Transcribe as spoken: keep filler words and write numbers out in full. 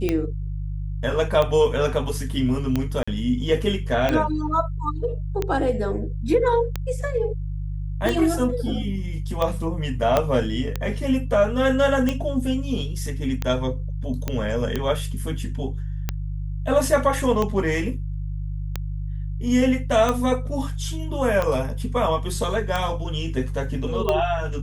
Tio. Ela acabou, ela acabou se queimando muito ali. E aquele cara, Não, ela foi pro paredão de novo e saiu. a Em uma impressão semana. que, que o Arthur me dava ali é que ele tá. Não, não era nem conveniência que ele tava po- com ela. Eu acho que foi tipo. Ela se apaixonou por ele e ele tava curtindo ela. Tipo, ah, uma pessoa legal, bonita, que tá aqui do meu Sim. lado.